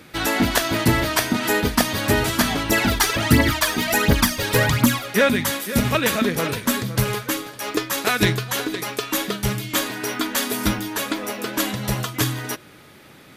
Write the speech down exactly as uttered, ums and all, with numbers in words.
هادي خلي خلي خلي هادي